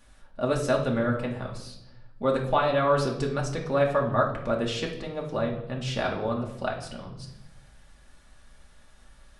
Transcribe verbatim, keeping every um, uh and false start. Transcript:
of a South American house, where the quiet hours of domestic life are marked by the shifting of light and shadow on the flagstones.